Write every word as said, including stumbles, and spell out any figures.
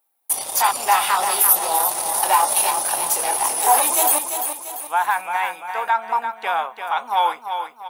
talking about how they feel about him coming to their backyard. Và hàng ngày tôi đang mong chờ phản hồi